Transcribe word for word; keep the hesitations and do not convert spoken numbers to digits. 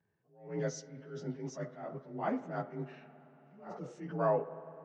rolling as speakers and things like that. With the live mapping, you have to figure out